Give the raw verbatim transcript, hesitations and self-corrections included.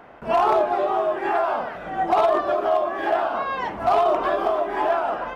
Autonomia! Autonomia! Autonomia!